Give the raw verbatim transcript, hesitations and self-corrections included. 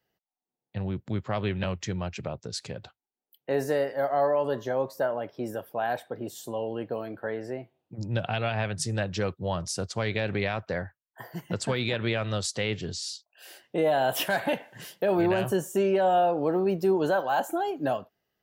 and we we probably know too much about this kid. Is it are all the jokes that like he's the Flash, but he's slowly going crazy? No, I don't. I haven't seen that joke once. That's why you got to be out there. That's why you got to be on those stages. Yeah, that's right. Yeah, we you went know? to see. Uh, what did we do? Was that last night? No,